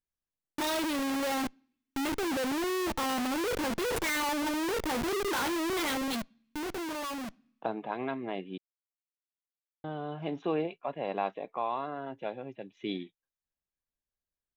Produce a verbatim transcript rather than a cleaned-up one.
Đây thì nói chung cũng mỗi nước thời tiết sao, không biết thời tiết nó như thế nào nhỉ? Nước mưa không? Tầm tháng năm này thì uh, hên xui ấy, có thể là sẽ có trời hơi sầm xì.